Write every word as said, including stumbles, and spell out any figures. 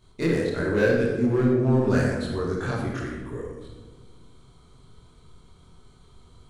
In it, I read that you were in warm lands where the coffee tree grows.